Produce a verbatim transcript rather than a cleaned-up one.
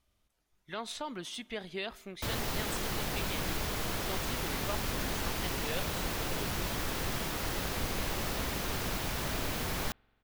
L'ensemble supérieur fonctionne via un système mécanique, tandis que les portes inférieures sont automatisées.